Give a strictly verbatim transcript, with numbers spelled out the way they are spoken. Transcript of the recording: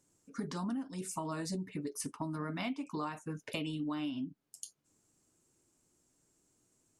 It predominantly follows and pivots upon the romantic life of Penny Wayne.